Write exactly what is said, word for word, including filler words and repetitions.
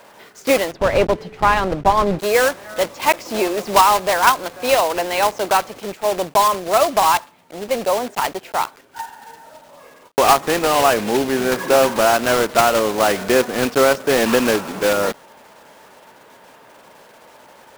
Students were able to try on the bomb gear that techs use while they're out in the field, and they also got to control the bomb robot and even go inside the truck. Well, I've seen it on like movies and stuff, but I never thought it was like this interesting. And then the, the